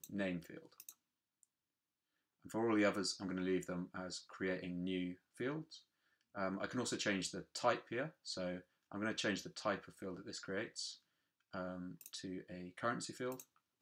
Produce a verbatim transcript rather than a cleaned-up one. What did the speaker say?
name field. And for all the others, I'm going to leave them as creating new fields. Um, I can also change the type here. So I'm going to change the type of field that this creates um, to a currency field.